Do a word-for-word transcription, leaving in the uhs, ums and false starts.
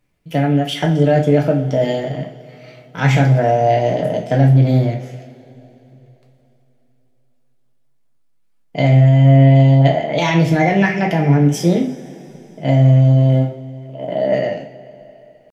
الكلام ده مفيش حد دلوقتي بياخد آه، عشر آه، تلاف جنيه. آه، يعني في مجالنا احنا كمهندسين، آه، آه،